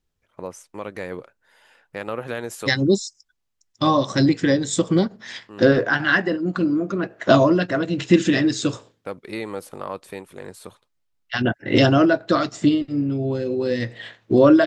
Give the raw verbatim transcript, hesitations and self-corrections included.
خلاص المرة الجاية بقى، يعني اروح العين يعني السخنة. بص، اه خليك في العين السخنه. مم. آه انا عادي، أنا ممكن ممكن أك- اقول لك اماكن كتير في العين السخنه. طب ايه مثلا اقعد فين في العين السخنة؟ يعني يعني اقول لك تقعد فين و... و... واقول